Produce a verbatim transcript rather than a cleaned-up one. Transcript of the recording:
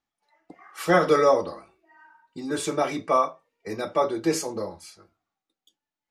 Frère de l'ordre, il ne se marie pas et n'a pas de descendance.